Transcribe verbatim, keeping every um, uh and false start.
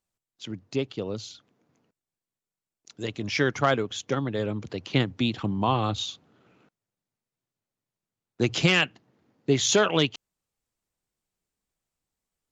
It's ridiculous. They can sure try to exterminate them, but they can't beat Hamas. They can't, they certainly